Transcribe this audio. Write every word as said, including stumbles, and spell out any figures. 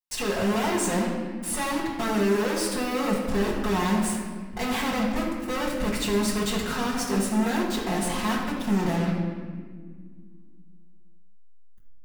Mister Alonso sat on a low stool of plate glass and had a book full of pictures which had cost as much as half a kingdom.